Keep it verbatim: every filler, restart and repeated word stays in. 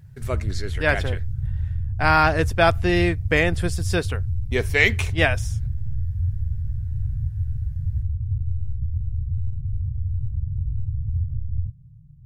Fucking sister. Yeah, gotcha. Uh, it's about the band Twisted Sister. You think? Yes.